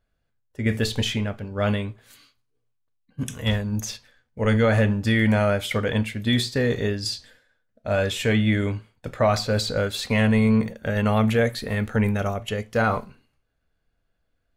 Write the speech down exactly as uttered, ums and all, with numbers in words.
to get this machine up and running. And what I'll go ahead and do now that I've sort of introduced it is uh, show you the process of scanning an object and printing that object out.